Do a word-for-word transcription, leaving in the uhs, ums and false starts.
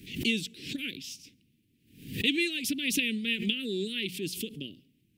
is Christ. It'd be like somebody saying, man, my life is football.